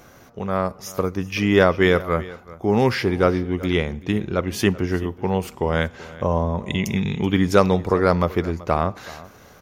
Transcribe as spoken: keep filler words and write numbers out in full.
una strategia per conoscere i dati dei tuoi clienti. La più semplice che conosco è uh, in, in, utilizzando un programma fedeltà.